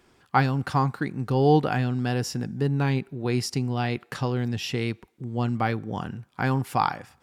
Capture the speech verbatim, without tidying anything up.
I own Concrete and Gold. I own Medicine at Midnight, Wasting Light, Color in the Shape, One by One. I own five.